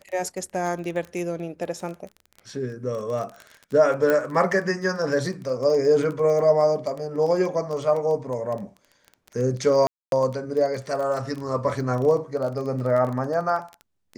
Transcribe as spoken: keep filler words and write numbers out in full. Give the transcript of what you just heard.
creas que es tan divertido ni interesante. Sí, no, va. Ya, pero marketing yo necesito, joder, yo soy programador también. Luego yo cuando salgo programo. De hecho, tendría que estar ahora haciendo una página web que la tengo que entregar mañana